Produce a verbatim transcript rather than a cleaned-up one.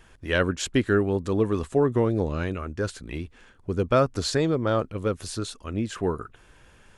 The average speaker will deliver the foregoing line on destiny with about the same amount of emphasis on each word.